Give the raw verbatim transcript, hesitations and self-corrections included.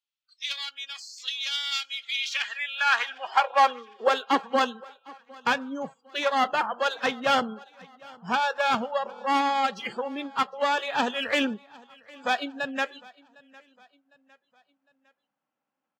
أكثر من الصيام في شهر الله المحرم، والأفضل أن يفطر بعض الأيام. هذا هو الراجح من أقوال أهل العلم، فإن النبي